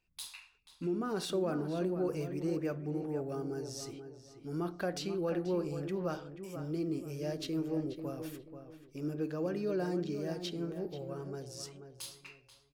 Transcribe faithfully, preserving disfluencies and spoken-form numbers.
Mu maaso wano waliwo ebire ebya bbululu obw'amazzi. Mu makkati waliwo enjuba ennene eya kyenvu omukwafu. Emabega waliyo langi eya kyenvu ow'amazzi.